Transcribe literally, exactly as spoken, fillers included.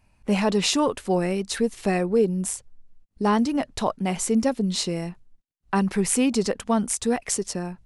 They had a short voyage with fair winds, landing at Totnes in Devonshire, and proceeded at once to Exeter.